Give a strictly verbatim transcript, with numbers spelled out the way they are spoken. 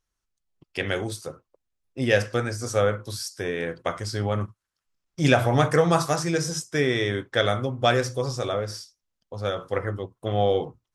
que me gusta. Y ya después necesito saber, pues, este, para qué soy bueno. Y la forma creo más fácil es este calando varias cosas a la vez. O sea, por ejemplo, como